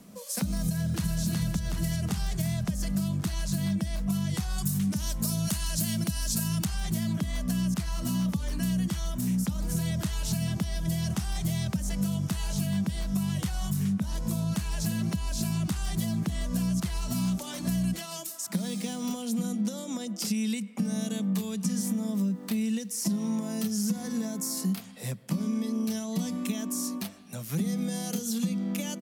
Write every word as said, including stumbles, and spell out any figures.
Чилить на работе, снова пилит самоизоляции. Я поменял локации, но время развлекаться